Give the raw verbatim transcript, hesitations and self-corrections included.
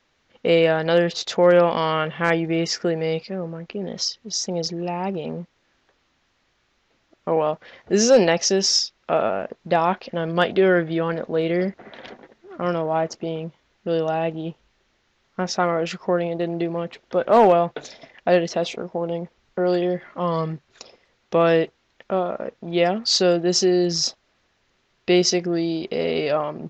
a uh, another tutorial on how you basically make. Oh my goodness, this thing is lagging. Oh well, this is a Nexus uh, dock, and I might do a review on it later. I don't know why it's being really laggy. Last time I was recording, it didn't do much, but oh well. I did a test recording earlier. Um, but uh, yeah. So this is basically a um,